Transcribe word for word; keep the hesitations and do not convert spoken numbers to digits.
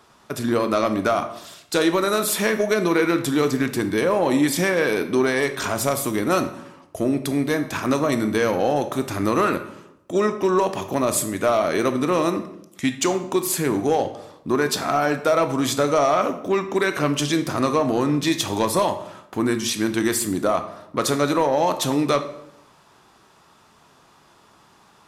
들려 나갑니다. 자, 이번에는 세 곡의 노래를 들려드릴 텐데요. 이 세 노래의 가사 속에는 공통된 단어가 있는데요. 그 단어를 꿀꿀로 바꿔놨습니다. 여러분들은 귀 쫑긋 세우고 노래 잘 따라 부르시다가 꿀꿀에 감춰진 단어가 뭔지 적어서 보내주시면 되겠습니다. 마찬가지로 정답